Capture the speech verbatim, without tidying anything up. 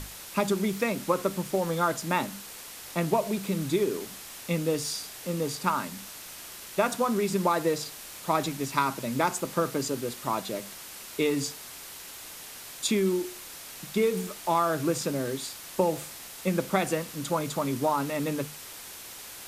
had to rethink what the performing arts meant and what we can do in this in this time. That's one reason why this project is happening. That's the purpose of this project, is to give our listeners, both in the present in twenty twenty-one and in the